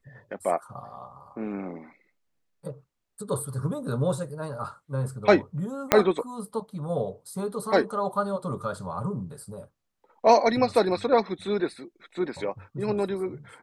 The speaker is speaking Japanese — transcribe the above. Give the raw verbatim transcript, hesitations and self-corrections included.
やっぱ、か。うん。え、ちょっとすみません、不勉強で申し訳ないな、ないんですけはい。ど、留はい、どうぞ。学時も生徒さはい。んからお金を取る会社もあるんですね。あ、あります、あります。それは普通です。普通ですあ、よ。日本の留学、そうなんですね。